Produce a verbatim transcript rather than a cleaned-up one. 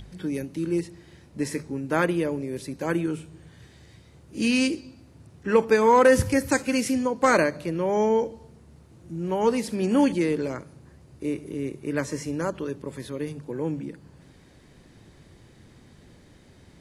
estudiantiles de secundaria, universitarios. Y lo peor es que esta crisis no para, que no, no disminuye la, eh, eh, el asesinato de profesores en Colombia.